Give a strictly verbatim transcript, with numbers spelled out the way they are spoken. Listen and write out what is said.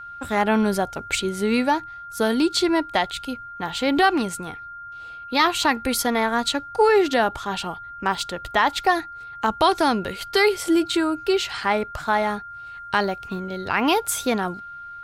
Radonu za to přizýva, so ličíme ptačky našej domizně. Ja však bych se najradšo kúždeho prašal, máš ty ptačka? A potom bych ty sličil, kiž haj praja. Ale kniny langec je na